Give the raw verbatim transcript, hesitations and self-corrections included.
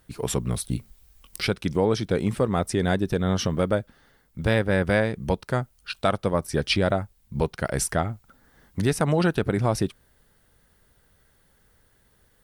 ich osobností. Všetky dôležité informácie nájdete na našom webe w w w bodka štartovacia čiara bodka es ká, kde sa môžete prihlásiť